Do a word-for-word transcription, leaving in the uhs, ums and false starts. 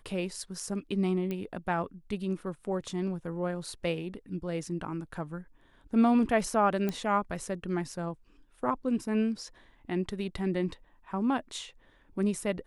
case with some inanity about digging for fortune with a royal spade emblazoned on the cover. The moment I saw it in the shop, I said to myself, Froplinson's, and to the attendant, how much? When he said